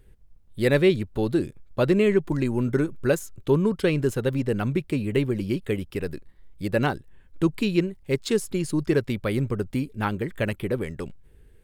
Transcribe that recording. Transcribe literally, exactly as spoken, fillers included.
எனவே இப்போது பதினேழு புள்ளி ஒன்று ப்ளஸ் தொண்ணூற்று ஐந்து சதவீத நம்பிக்கை இடைவெளியை கழிக்கிறது, இதனால் டுக்கியின் எச்எஸ்டி சூத்திரத்தைப் பயன்படுத்தி நாங்கள் கணக்கிட வேண்டும்.